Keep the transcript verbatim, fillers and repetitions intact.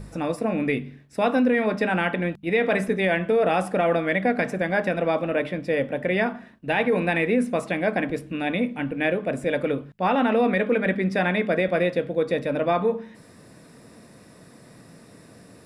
అవసరం ఉంది. స్వాతంత్ర్యం వచ్చిన నాటి నుంచి ఇదే పరిస్థితి అంటూ రాసుకు రావడం వెనుక ఖచ్చితంగా చంద్రబాబును రక్షించే ప్రక్రియ దాగి ఉందనేది స్పష్టంగా కనిపిస్తుందని అంటున్నారు పరిశీలకులు. పాలనలో మెరుపులు మెరిపించానని పదే పదే చెప్పుకొచ్చే చంద్రబాబు